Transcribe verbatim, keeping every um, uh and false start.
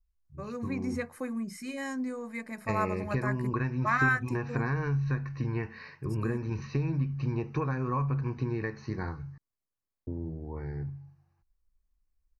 Eu ouvi dizer que foi um incêndio, havia quem falava de eh, um que era ataque um grande incêndio na climático. França, que tinha um grande Sim, incêndio, que tinha toda a Europa que não tinha eletricidade. O, eh,